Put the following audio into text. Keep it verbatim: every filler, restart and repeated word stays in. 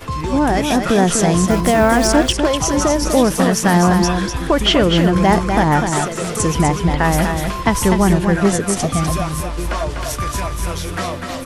What a blessing that there are such places as orphan asylums for children of that class, says McIntyre, after one of her visits to him.